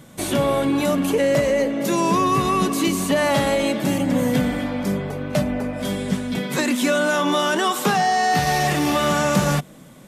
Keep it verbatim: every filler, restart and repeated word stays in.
Sogno che tu ci sei per me, perché ho la mano ferma.